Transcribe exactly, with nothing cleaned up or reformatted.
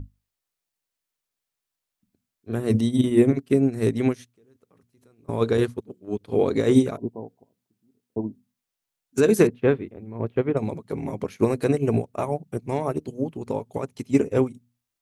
ما هي دي يمكن هي دي مشكلة أرتيتا إن هو جاي في ضغوط، هو جاي عليه توقعات كتيرة أوي، زيه زي تشافي يعني ما هو تشافي لمّا كان مع برشلونة كان اللي موقّعه إن هو عليه ضغوط وتوقعات كتيرة أوي.